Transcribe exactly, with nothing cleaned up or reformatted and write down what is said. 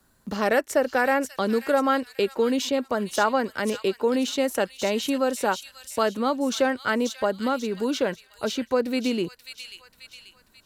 भारत सरकारान अनुक्रमान एकुणीश्शें पंचावन आनी एकुणीश्शें सत्त्यांयशीं वर्सा पद्मभूषण आनी पद्मविभूषण अशी पदवी दिली.